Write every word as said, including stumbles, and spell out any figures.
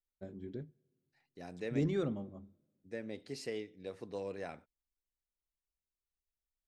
bence de. Yani demek Deniyorum ama. demek ki şey lafı doğru yani.